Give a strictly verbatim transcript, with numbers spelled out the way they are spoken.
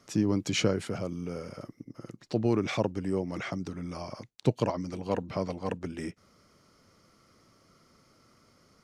وانت شايفة طبول الحرب اليوم الحمد لله تقرع من الغرب، هذا الغرب اللي